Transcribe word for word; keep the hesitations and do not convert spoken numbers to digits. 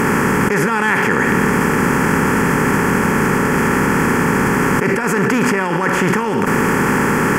is not accurate. It doesn't detail what she told them.